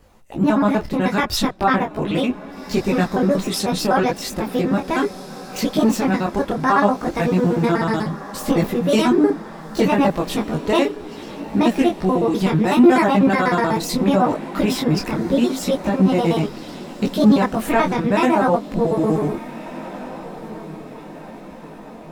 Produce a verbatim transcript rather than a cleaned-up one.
Μια ομάδα που την αγάπησα πάρα πολύ και την ακολούθησα σε όλα τις τα βήματα. Ξεκίνησα να αγαπώ τον ΠΑΟΚ όταν ήμουν στην εφηβεία μου και δεν έπαψα ποτέ, μέχρι που για μένα ένα σημείο κρίσιμης καμπής ήταν εκείνη η αποφράδα μέρα όπου